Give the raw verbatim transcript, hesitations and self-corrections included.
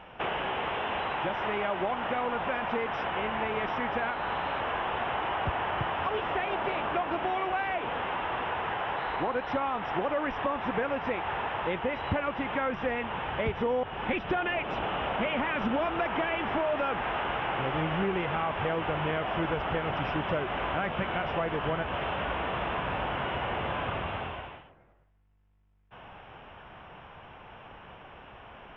Just the uh, one goal advantage in the uh, shootout. Oh, he saved it! Knocked the ball away! What a chance, what a responsibility. If this penalty goes in, it's all... He's done it! He has won the game for them! Well, they really have held their nerve through this penalty shootout, and I think that's why they've won it.